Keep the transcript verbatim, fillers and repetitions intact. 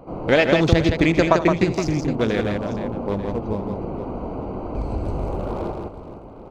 Galera, estamos já de trinta para trinta e cinco, galera. Vamos, vamos.